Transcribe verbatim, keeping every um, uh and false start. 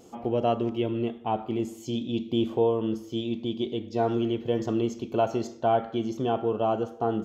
आपको बता दूं कि हमने आपके लिए सीईटी फॉर्म सीईटी के एग्ज़ाम के लिए फ्रेंड्स हमने इसकी क्लासेस स्टार्ट की, जिसमें आपको राजस्थान